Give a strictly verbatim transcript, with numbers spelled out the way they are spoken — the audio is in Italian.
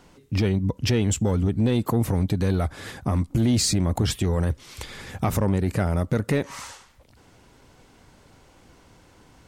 James Baldwin nei confronti della amplissima questione afroamericana, perché